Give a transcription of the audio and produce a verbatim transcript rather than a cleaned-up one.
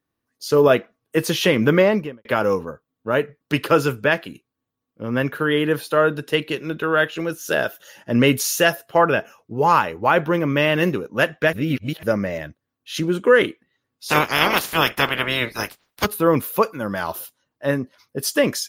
So, like, it's a shame. The man gimmick got over, right? Because of Becky. And then creative started to take it in a direction with Seth and made Seth part of that. Why? Why bring a man into it? Let Becky be the man. She was great. So I almost feel like W W E like puts their own foot in their mouth. And it stinks.